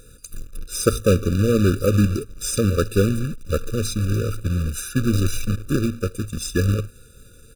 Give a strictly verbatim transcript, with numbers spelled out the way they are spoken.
Certains comme Mohamed Habib Samarkandi la considèrent comme une philosophie péripatéticienne